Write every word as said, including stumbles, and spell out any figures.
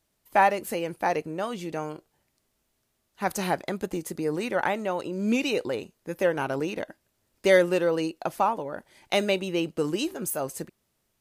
emphatic, say emphatic no's, you don't have to have empathy to be a leader. I know immediately that they're not a leader. They're literally a follower. And maybe they believe themselves to be.